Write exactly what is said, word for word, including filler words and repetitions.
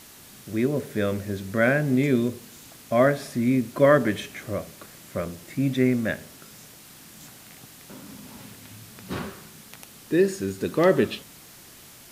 we will film his brand new R C garbage truck from T J Maxx. This is the garbage.